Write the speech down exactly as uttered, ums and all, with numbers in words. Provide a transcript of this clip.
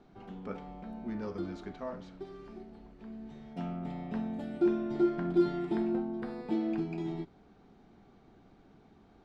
but we know them as guitars.